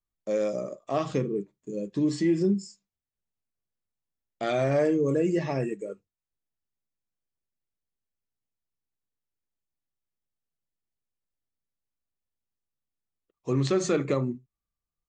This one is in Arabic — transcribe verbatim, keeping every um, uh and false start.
آه اخر تو سيزونز. اي ولا اي حاجه قالوا. هو المسلسل كم؟